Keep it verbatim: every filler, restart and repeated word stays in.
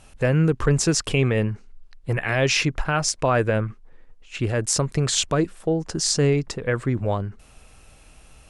Then the princess came in, and as she passed by them, she had something spiteful to say to every one.